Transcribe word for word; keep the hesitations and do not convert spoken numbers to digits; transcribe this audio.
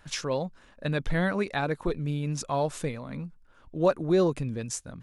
natural, an apparently adequate means all failing, what will convince them?